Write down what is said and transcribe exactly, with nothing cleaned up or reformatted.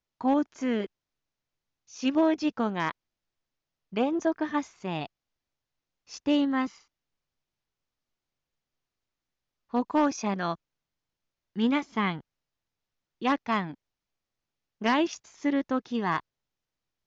交通、死亡事故が連続発生しています。歩行者の皆さん、夜間、外出するときは、